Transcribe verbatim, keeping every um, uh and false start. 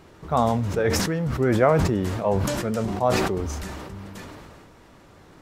comes the extreme fragility of quantum particles.